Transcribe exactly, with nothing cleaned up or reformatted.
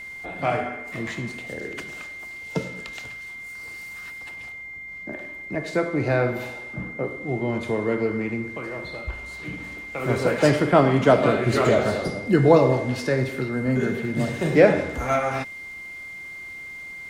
Aye. Motion's carried. All right. Next up, we have, uh, we'll go into our regular meeting. Oh, you're all set. Sweet. Oh, thanks for coming. You dropped a piece of paper. You're more than welcome to stage for the remainder if you'd like. Yeah. Uh,